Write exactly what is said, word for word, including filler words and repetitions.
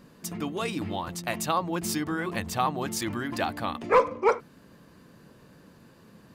the way you want at Tom Woods Subaru and Tom Woods Subaru dot com.